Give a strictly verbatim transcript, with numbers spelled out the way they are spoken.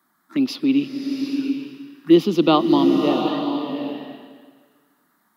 Thanks, sweetie. This is about mom and dad.